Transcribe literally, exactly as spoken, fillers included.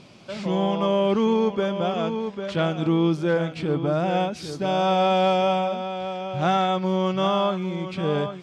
شونو رو به من چند روزه که بستن، همونایی که